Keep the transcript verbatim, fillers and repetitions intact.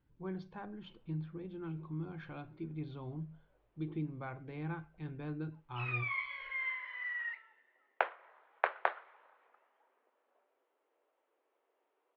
When established in the Regional Commercial Activity Zone between Bardera and Beldet Hague.